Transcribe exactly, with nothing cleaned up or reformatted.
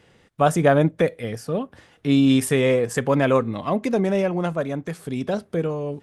Básicamente eso. Y se, se pone al horno. Aunque también hay algunas variantes fritas, pero